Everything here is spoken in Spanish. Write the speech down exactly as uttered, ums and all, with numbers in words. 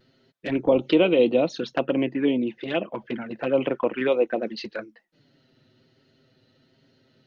En cualquiera de ellas está permitido iniciar o finalizar el recorrido de cada visitante.